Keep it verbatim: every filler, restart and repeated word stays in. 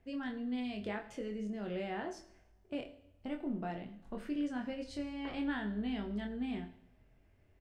Δήμαν είναι και άπτεται της νεολαίας, ε, ρε κουμπάρε, οφείλεις να φέρεις και ένα νέο, μια νέα.